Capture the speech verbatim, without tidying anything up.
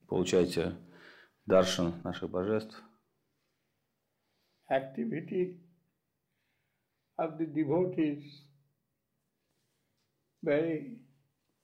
получаете даршан наших божеств. Activity of the devotees very